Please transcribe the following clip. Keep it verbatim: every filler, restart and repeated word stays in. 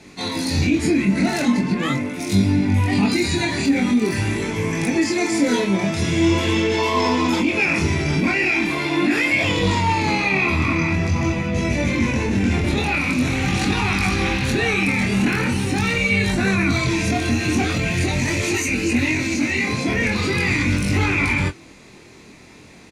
いついかなる時も果てしなく開く、果てしなく空の今我ら何を